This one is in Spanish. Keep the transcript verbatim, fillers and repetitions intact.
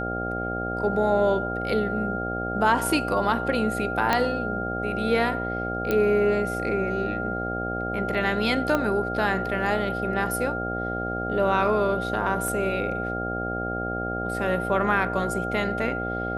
Como el básico más principal, diría, es el entrenamiento. Me gusta entrenar en el gimnasio. Lo hago ya hace, o sea, de forma consistente.